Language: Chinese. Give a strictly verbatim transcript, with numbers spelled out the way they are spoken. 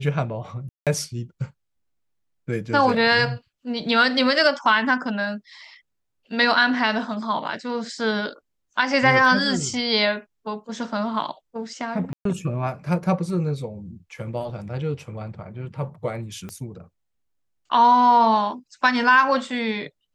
去汉堡王太实力的。对，就那我觉这样。得你你们你们这个团他可能没有安排的很好吧，就是而且再没有，加上日他是期也不不是很好，都下雨。是纯玩，他他不是那种全包团，他就是纯玩团，就是他不管你食宿的。哦，把你拉过去。